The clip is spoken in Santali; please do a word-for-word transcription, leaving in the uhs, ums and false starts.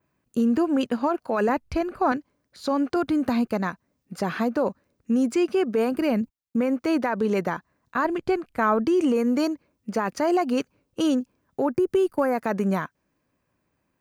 ᱤᱧ ᱫᱚ ᱢᱤᱫᱦᱚᱲ ᱠᱚᱞᱟᱨ ᱴᱷᱮᱱ ᱠᱷᱚᱱ ᱥᱚᱱᱛᱚᱨ ᱨᱤᱧ ᱛᱟᱦᱮᱸ ᱠᱟᱱᱟ ᱡᱟᱦᱟᱸᱭ ᱫᱚ ᱱᱤᱡᱮᱜᱮ ᱵᱮᱝᱠ ᱨᱮᱱ ᱢᱮᱱᱛᱮᱭ ᱫᱟᱹᱵᱤ ᱞᱮᱫᱟ ᱟᱨ ᱢᱤᱫᱴᱟᱝ ᱠᱟᱹᱣᱰᱤ ᱞᱮᱱᱫᱮᱱ ᱡᱟᱪᱟᱭ ᱞᱟᱹᱜᱤᱫ ᱤᱧ ᱳ ᱴᱤ ᱯᱤᱭ ᱠᱚᱭ ᱟᱠᱟᱫᱤᱧᱟ ᱾